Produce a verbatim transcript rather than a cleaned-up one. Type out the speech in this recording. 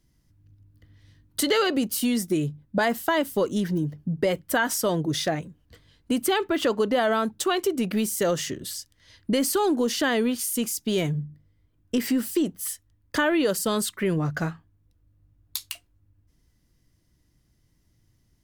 Today wey be Tuesday, by five for evening, better sun go shine. The temperature go dey around twenty degrees Celsius. The sun go shine reach six p m If you fit, carry your sunscreen waka.